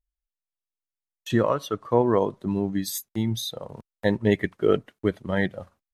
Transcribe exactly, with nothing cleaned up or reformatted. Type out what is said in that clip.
She also co-wrote the movie's theme song, "Can't Make It Good" with Maida.